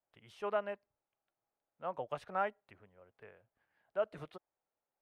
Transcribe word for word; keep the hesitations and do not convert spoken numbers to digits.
で一緒だね、なんかおかしくないっていうふうに言われて、だって普通